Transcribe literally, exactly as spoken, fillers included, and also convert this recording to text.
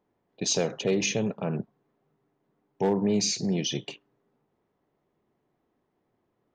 dissertation on Burmese music.